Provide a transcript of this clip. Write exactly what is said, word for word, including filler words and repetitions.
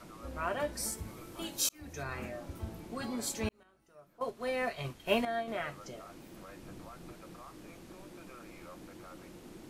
Products, a chew dryer, Wooden Stream Outdoor Footwear, and Canine Active.